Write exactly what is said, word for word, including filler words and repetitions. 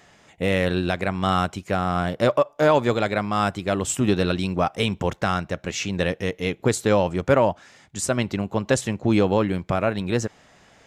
eh, la grammatica. È, è ovvio che la grammatica, lo studio della lingua è importante a prescindere, e, e questo è ovvio, però giustamente in un contesto in cui io voglio imparare l'inglese